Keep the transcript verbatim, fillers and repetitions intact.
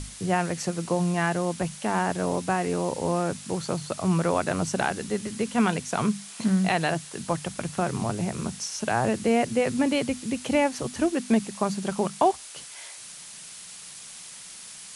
järnvägsövergångar och bäckar och berg och, och bostadsområden och sådär. Det, det, det kan man liksom, mm. eller att borttappade föremål i hemmet sådär. Det, det, men det, det, det krävs otroligt mycket koncentration och